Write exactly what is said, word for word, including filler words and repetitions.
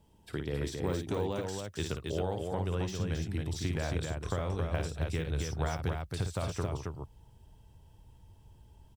Three days. Whereas Golex is an oral formulation. Many people see that as a pro. It has, again, this rapid testosterone